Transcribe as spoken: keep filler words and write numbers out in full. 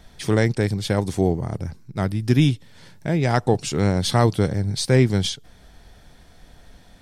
verleend tegen dezelfde voorwaarden. Nou, die drie, hè, Jacobs, uh, Schouten en Stevens,